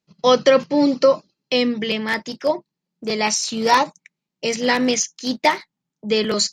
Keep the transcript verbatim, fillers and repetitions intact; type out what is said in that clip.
Otro punto emblemático de la ciudad es la Mezquita de los